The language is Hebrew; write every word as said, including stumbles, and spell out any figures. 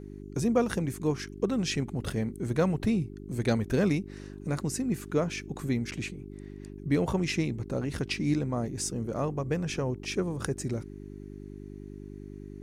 אז אם בא לכם לפגוש עוד אנשים כמותכם, וגם אותי וגם את רלי, אנחנו עושים מפגש עוקבים שלישי. ביום חמישי, בתאריך התשיעי למאי עשרים וארבע, בין השעות שבע וחצי ל...